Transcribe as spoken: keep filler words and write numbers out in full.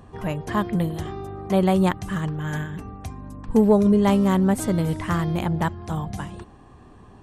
แขวงภาคเหนือในระยะผ่านมาผู้วงมีรายงานมาเสนอทานในอันดับต่อไป